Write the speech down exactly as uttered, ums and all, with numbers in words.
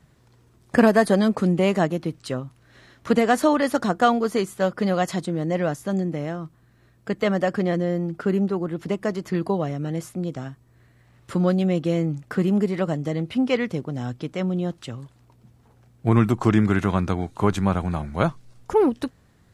그러다 저는 군대에 가게 됐죠. 부대가 서울에서 가까운 곳에 있어 그녀가 자주 면회를 왔었는데요. 그때마다 그녀는 그림 도구를 부대까지 들고 와야만 했습니다. 부모님에겐 그림 그리러 간다는 핑계를 대고 나왔기 때문이었죠. 오늘도 그림 그리러 간다고 거짓말하고 나온 거야? 그럼 어떡...